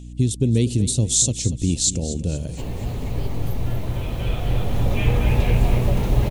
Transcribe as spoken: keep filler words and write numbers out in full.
He's been making himself such a beast all day.